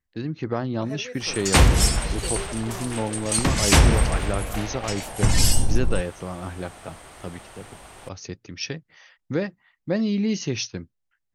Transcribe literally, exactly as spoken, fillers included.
Dedim ki ben yanlış bir şey yaptım. Bu toplumumuzun normlarına aykırı, ahlakımıza aykırı, bize dayatılan ahlaktan tabii ki de bu bahsettiğim şey. Ve ben iyiliği seçtim.